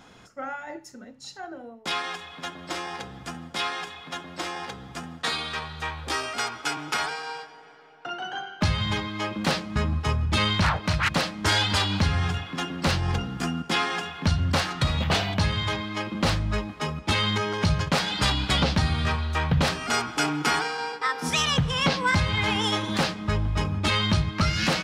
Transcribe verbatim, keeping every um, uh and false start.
subscribe to my channel.